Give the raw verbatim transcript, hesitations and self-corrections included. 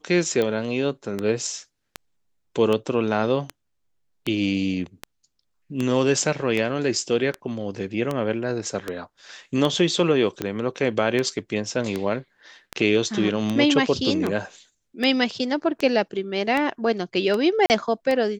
que se habrán ido tal vez por otro lado y no desarrollaron la historia como debieron haberla desarrollado. No soy solo yo, créeme lo que hay varios que piensan igual, que ellos Ajá, tuvieron me mucha imagino. oportunidad. Me imagino porque la primera, bueno, que yo vi me dejó, pero di-